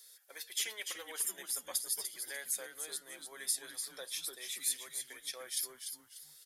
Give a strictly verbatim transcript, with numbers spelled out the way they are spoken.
Обеспечение продовольственной безопасности является одной из наиболее серьезных задач, стоящих сегодня перед человечеством.